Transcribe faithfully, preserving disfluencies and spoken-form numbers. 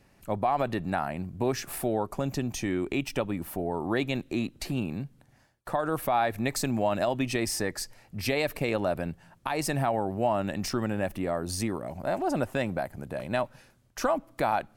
Obama did nine, Bush four, Clinton two, H W four, Reagan eighteen, Carter five, Nixon one, L B J six, J F K eleven, Eisenhower one, and Truman and F D R zero. That wasn't a thing back in the day. Now, Trump got